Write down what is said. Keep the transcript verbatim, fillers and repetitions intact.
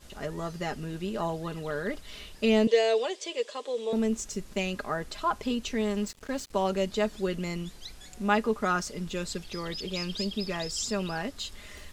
I love that movie, all one word. And uh, I want to take a couple moments to thank our top patrons, Chris Balga, Jeff Woodman, Michael Cross, and Joseph George. Again, thank you guys so much.